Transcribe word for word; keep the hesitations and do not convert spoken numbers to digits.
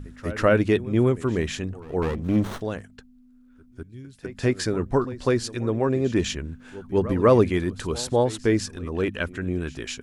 They try to get new information or a new plant that takes an important place in the morning edition will be relegated to a small space in the late afternoon edition.